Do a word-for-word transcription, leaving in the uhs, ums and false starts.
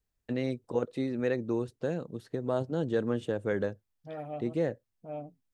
मैंने एक और चीज, मेरा एक दोस्त है उसके पास ना जर्मन शेफर्ड है। हाँ हाँ हाँ। ठीक है। हाँ